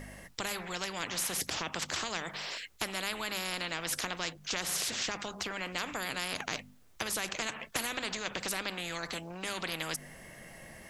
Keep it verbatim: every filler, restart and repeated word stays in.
but I really want just this pop of color. And then I went in and I was kind of like just shuffled through in a number. And I, I, I was like, and, and I'm going to do it because I'm in New York and nobody knows